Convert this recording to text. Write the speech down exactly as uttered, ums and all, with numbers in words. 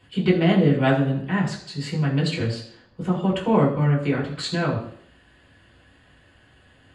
He demanded rather than asked to see my mistress, with a hauteur born of the Arctic snow.